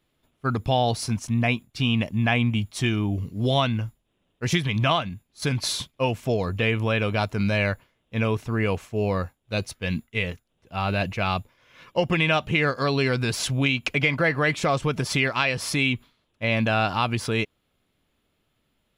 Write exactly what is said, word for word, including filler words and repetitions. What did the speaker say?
for DePaul since nineteen ninety-two. One, or excuse me, none since oh four. Dave Lato got them there in oh three oh four. That's been it, uh, that job. Opening up here earlier this week. Again, Greg Rakestraw is with us here, I S C, and uh, obviously